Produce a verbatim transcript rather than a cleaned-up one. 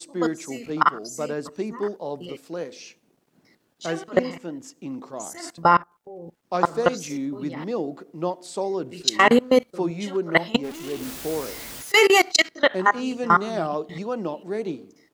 spiritual people, but as people of the flesh, as infants in Christ. I fed you with milk, not solid food, for you were not yet ready for it. And even now you are not ready,